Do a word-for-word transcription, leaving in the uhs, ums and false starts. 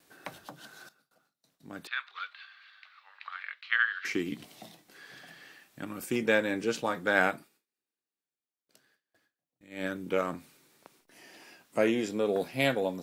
my template or my uh, carrier sheet. I'm going to feed that in just like that. And um, if I use a little handle on the